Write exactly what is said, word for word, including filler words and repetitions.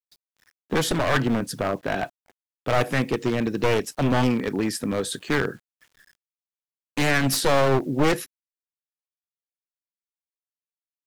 There's some arguments about that, but I think at the end of the day, it's among at least the most secure. And so with